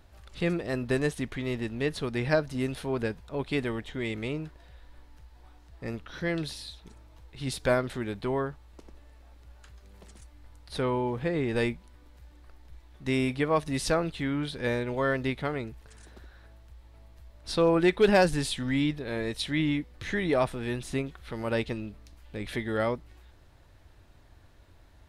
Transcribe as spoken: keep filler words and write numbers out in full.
him and Dennis, they pre-naded mid, so they have the info that okay, there were two A main. And Crims, he spammed through the door. So hey, like, they give off these sound cues, and where are they coming? So Liquid has this read, uh, it's really pretty off of instinct from what I can like figure out.